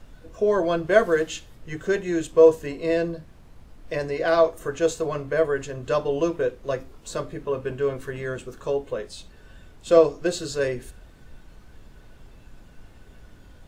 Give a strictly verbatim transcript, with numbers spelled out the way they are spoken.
pour one beverage, you could use both the in and the out for just the one beverage and double loop it like some people have been doing for years with cold plates. So this is a